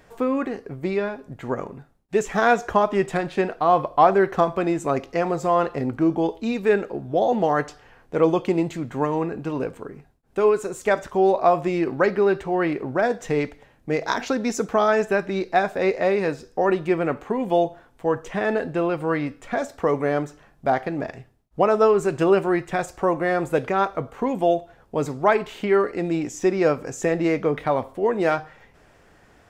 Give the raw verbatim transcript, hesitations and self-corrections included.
Food via drone. This has caught the attention of other companies like Amazon and Google, even Walmart, that are looking into drone delivery. Those skeptical of the regulatory red tape may actually be surprised that the F A A has already given approval for ten delivery test programs back in May. One of those delivery test programs that got approval was right here in the city of San Diego, California.